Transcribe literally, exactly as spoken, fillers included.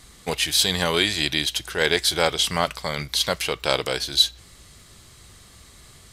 Once you've seen how easy it is to create Exadata Smart Clone snapshot databases,